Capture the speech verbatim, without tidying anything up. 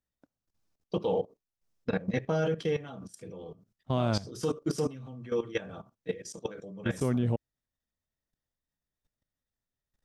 ちょっと、だからネパール系なんですけど、まあ、ちょっはと嘘、嘘日本料理屋があって、そこでオムい。ライス嘘日本。